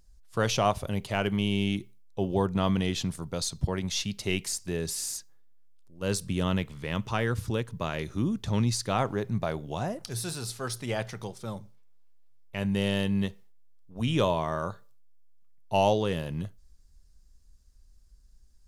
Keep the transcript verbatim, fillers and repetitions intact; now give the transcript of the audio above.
fresh off an Academy Award nomination for Best Supporting, she takes this lesbianic vampire flick by who? Tony Scott, written by what? This is his first theatrical film. And then we are all in